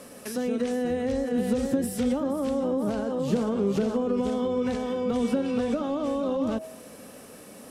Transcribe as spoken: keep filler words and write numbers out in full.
سید زلف سیاهت جان به قربان ناز نگاهت